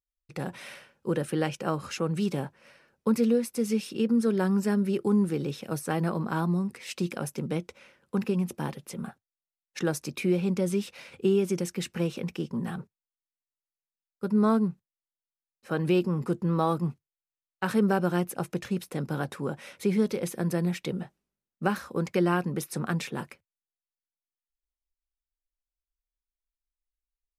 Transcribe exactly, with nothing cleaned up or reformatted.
oder vielleicht auch schon wieder, und sie löste sich ebenso langsam wie unwillig aus seiner Umarmung, stieg aus dem Bett und ging ins Badezimmer, schloss die Tür hinter sich, ehe sie das Gespräch entgegennahm. »Guten Morgen.« »Von wegen guten Morgen.« Achim war bereits auf Betriebstemperatur, sie hörte es an seiner Stimme. Wach und geladen bis zum Anschlag.